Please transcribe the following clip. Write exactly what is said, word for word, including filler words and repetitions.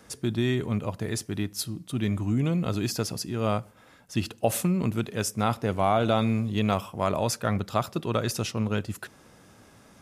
S P D und auch der S P D zu, zu den Grünen? Also ist das aus Ihrer Sicht offen und wird erst nach der Wahl dann je nach Wahlausgang betrachtet oder ist das schon relativ klar?